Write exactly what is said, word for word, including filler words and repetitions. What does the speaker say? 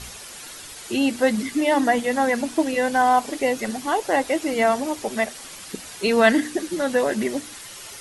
Y pues mi mamá y yo no habíamos comido nada porque decíamos, ay, ¿para qué si ya vamos a comer? Y bueno, nos devolvimos.